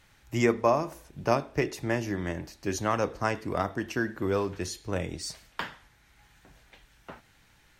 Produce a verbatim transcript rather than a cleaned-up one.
The above dot pitch measurement does not apply to aperture grille displays.